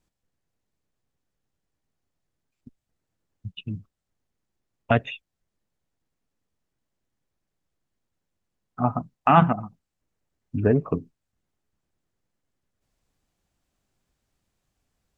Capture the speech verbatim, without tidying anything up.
अच्छा। अच्छा। हाँ हाँ हाँ हाँ हाँ, बिल्कुल।